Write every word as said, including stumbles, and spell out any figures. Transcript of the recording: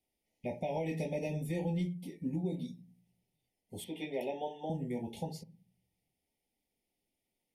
La parole est à Madame Véronique Louwagie, pour soutenir l'amendement numéro trente-cinq.